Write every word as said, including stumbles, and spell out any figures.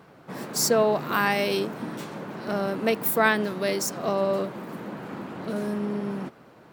So I uh, make friends with a um,